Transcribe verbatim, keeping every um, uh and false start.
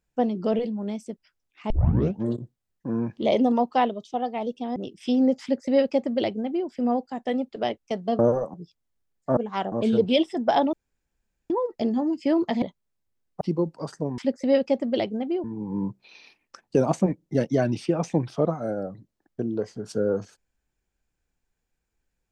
الجار المناسب حاجة. مم. مم. لان الموقع اللي بتفرج عليه كمان في نتفليكس بيبقى كاتب بالأجنبي، وفي مواقع تانية بتبقى كاتباه اه اه بالعربي. اه اللي فهمت. بيلفت بقى نظرهم ان هم فيهم اغاني. تي بوب اصلا. نتفليكس بيبقى كاتب بالأجنبي و... مم. يعني اصلا يعني في اصلا فرع آه، في ال- في في